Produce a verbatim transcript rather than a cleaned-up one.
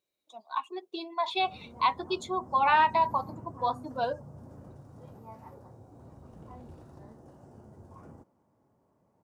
জন্য। আসলে তিন মাসে এত কিছু করাটা কতটুকু পসিবল?